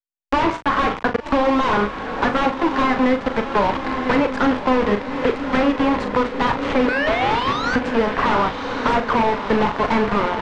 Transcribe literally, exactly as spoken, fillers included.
Twice the height of a tall man, as I think I have noted before, when it unfolded, its radiance was that shape, city and power I call the Metal Emperor.